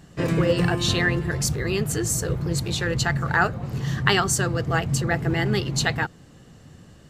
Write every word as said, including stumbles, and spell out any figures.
way of sharing her experiences, so please be sure to check her out. I also would like to recommend that you check out